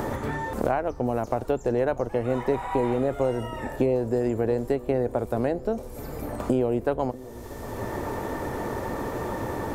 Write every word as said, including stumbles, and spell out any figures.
Claro, como la parte hotelera, porque hay gente que viene por, que de diferentes que departamentos y ahorita como